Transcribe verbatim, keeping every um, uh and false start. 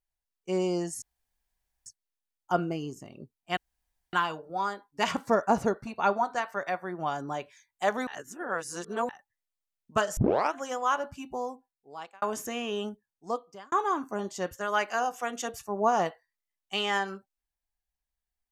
is amazing. And And I want that for other people. I want that for everyone. Like, everyone, there's no, but sadly, a lot of people, like I was saying, look down on friendships. They're like, oh, friendships for what? And